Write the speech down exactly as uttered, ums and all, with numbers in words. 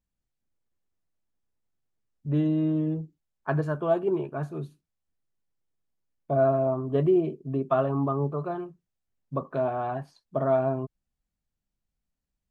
Di ada satu lagi nih kasus. Em, jadi di Palembang itu kan bekas perang